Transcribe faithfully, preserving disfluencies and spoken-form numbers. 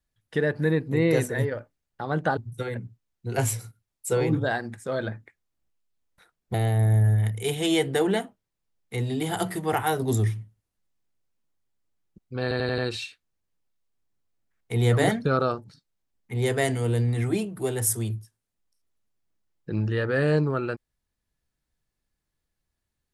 كده اتنين اتنين، الكاس ايه؟ ايوه. عملت على. ثواني، للأسف. قول ثواني. بقى انت سؤالك. آه ايه هي الدولة اللي ليها أكبر عدد جزر؟ ماشي. قول اليابان. اختيارات. اليابان ولا النرويج ولا السويد؟ اليابان ولا